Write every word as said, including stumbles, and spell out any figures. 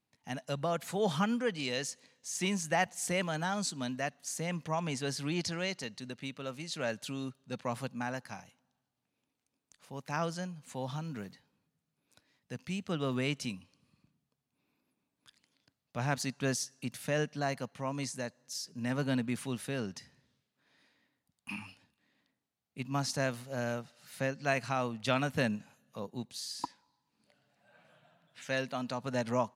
And about four hundred years since that same announcement, that same promise was reiterated to the people of Israel through the prophet Malachi. four thousand four hundred. The people were waiting. Perhaps it was. It felt like a promise that's never going to be fulfilled. It must have uh, felt like how Jonathan, oh oops, felt on top of that rock.